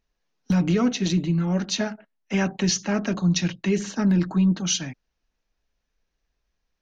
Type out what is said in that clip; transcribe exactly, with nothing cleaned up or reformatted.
La diocesi di Norcia è attestata con certezza nel quinto secolo.